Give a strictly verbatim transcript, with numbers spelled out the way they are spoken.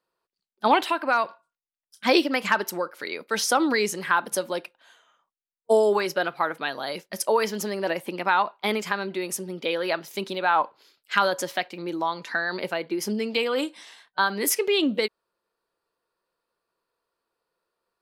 I want to talk about how you can make habits work for you. For some reason, habits have like always been a part of my life. It's always been something that I think about. Anytime I'm doing something daily, I'm thinking about how that's affecting me long term if I do something daily. Um, this can be big.